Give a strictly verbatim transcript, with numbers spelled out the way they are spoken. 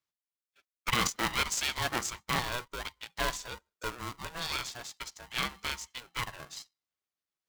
Tras haber sido resetada por hitazo como uno de sus estudiantes internos.